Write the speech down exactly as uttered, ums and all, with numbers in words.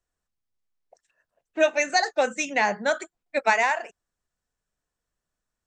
Pero pensá las consignas, no te que parar